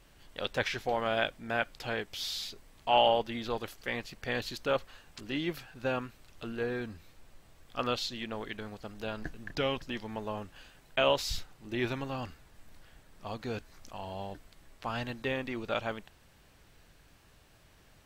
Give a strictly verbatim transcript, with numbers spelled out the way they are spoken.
you know, texture format, map types, all these other fancy fancy stuff. Leave them alone. Unless you know what you're doing with them, then don't leave them alone. Else, leave them alone. All good. All fine and dandy without having to